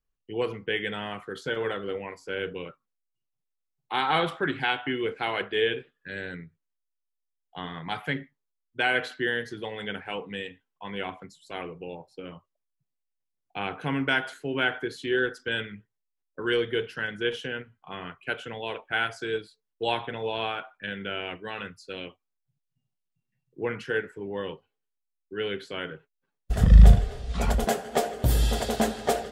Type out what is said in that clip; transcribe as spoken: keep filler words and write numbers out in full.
he wasn't big enough, or say whatever they want to say. But I, I was pretty happy with how I did. And um, I think that experience is only going to help me on the offensive side of the ball. So uh, coming back to fullback this year, it's been a really good transition, uh, catching a lot of passes, blocking a lot, and uh, running. So wouldn't trade it for the world. Really excited.